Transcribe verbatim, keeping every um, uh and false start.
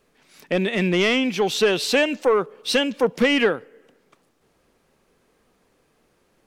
And, and the angel says, send for, send for Peter.